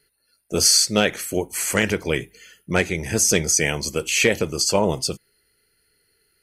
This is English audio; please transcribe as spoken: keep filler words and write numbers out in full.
The snake fought frantically, making hissing sounds that shattered the silence of